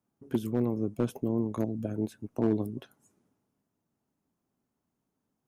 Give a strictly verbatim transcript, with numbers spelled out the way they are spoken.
The group is one of the best known girl bands in Poland.